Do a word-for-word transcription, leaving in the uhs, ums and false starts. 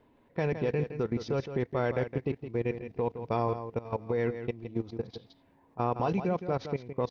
Kind of get into the research paper, I'd like to take a minute and talk about uh, where can we use this. Uh, multi-graph clustering across